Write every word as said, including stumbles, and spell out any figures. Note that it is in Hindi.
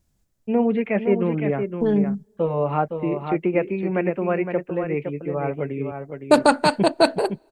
तुमने मुझे कैसे ढूंढ लिया? हम्म। तो हाथी चींटी कहती कि मैंने तुम्हारी चप्पलें देख ली थी बाहर पड़ी हुई।